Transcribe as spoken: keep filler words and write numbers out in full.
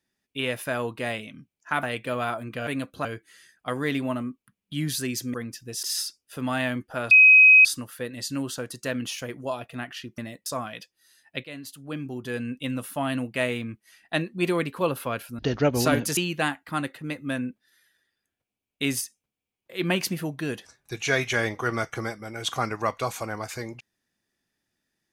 E F L game, how they go out and go, being a player, I really want to use these bring to this for my own personal fitness and also to demonstrate what I can actually win it side against Wimbledon in the final game. And we'd already qualified for them. Dead rubber, so to see that kind of commitment is, it makes me feel good. The J J and Grimmer commitment has kind of rubbed off on him, I think.